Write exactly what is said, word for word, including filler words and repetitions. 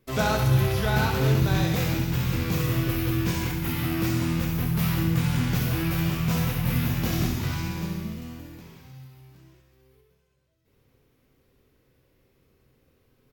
About to be driving, man.